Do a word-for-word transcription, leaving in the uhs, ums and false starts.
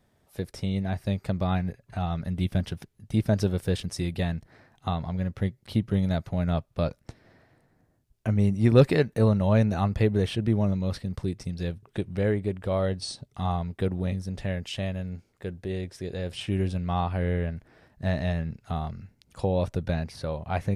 fifteen, I think, combined um, in defensive defensive efficiency. Again, um, I'm going to pre- keep bringing that point up. But, I mean, you look at Illinois, and on paper they should be one of the most complete teams. They have good, very good guards, um, good wings in Terrence Shannon, good bigs. They have shooters in Maher and, and, and um, Cole off the bench. So I think